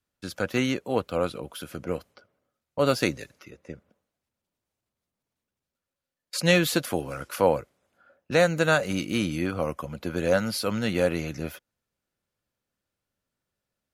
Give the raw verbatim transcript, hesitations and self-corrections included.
parti åtalas också för brott och tar sidor i T T. Snuset får vara kvar. Länderna i E U har kommit överens om nya regler